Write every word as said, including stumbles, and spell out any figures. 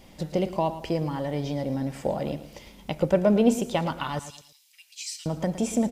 tutte le coppie, ma la regina rimane fuori. Ecco, per bambini si chiama Asia, quindi ci sono tantissime